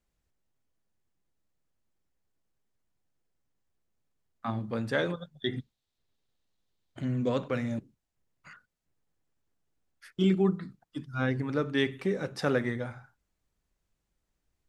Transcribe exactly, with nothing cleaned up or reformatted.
हाँ पंचायत मतलब देख। हम्म, बहुत बढ़िया। फील गुड की तरह है कि मतलब देख के अच्छा लगेगा।